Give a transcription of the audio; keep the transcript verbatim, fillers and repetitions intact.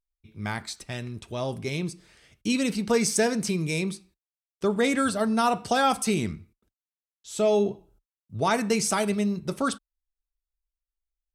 max ten, twelve games. Even if he plays seventeen games, the Raiders are not a playoff team. So why did they sign him in the first place?